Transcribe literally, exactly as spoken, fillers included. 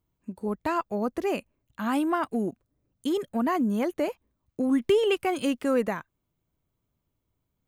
ᱜᱚᱴᱟ ᱚᱛ ᱨᱮ ᱟᱭᱢᱟ ᱩᱯ ! ᱤᱧ ᱚᱱᱟ ᱧᱮᱞᱛᱮ ᱩᱞᱴᱤᱭ ᱞᱮᱠᱟᱧ ᱟᱹᱭᱠᱟᱹᱣ ᱮᱫᱟ ᱾